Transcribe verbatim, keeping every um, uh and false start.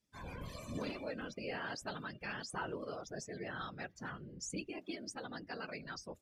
Muy buenos días, Salamanca. Saludos de Silvia Merchant. Sigue aquí en Salamanca la reina Sofía.